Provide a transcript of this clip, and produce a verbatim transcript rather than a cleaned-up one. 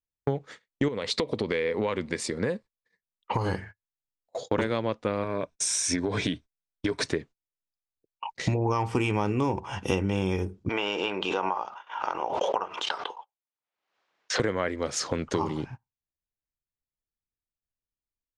のような一言で終わるんですよね。はい。これがまたすごい良くて。モーガン・フリーマンの、えー、名, 名演技が、まあ、あの心に来たと。それもあります、本当に。はい、